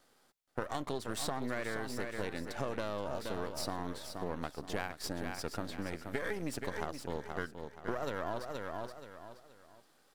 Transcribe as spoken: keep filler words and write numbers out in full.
Her uncles were songwriters. They played in Toto, also wrote songs for Michael Jackson, so comes from a very musical household. Her brother also